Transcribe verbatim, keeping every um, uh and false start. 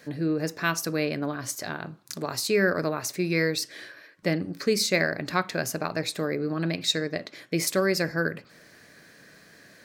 who has passed away in the last uh, last year or the last few years, then please share and talk to us about their story. We want to make sure that these stories are heard.